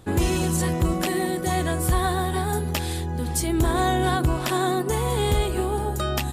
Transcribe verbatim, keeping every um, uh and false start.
네 자꾸 그대란 사람 놓지 말라고 하네요.